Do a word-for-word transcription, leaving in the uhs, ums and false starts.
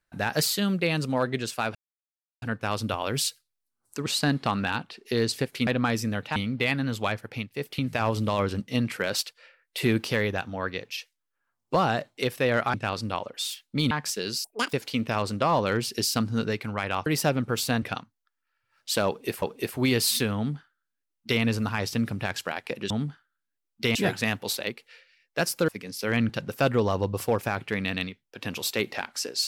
That assumed Dan's mortgage is five hundred thousand dollars. The percent on that is fifteen. Itemizing their tax. Dan and his wife are paying fifteen thousand dollars in interest to carry that mortgage. But if they are one thousand dollars, meaning taxes, fifteen thousand dollars is something that they can write off thirty-seven percent income. So if if we assume Dan is in the highest income tax bracket, just assume Dan, for yeah. example's sake, that's thirty against their income at the federal level before factoring in any potential state taxes.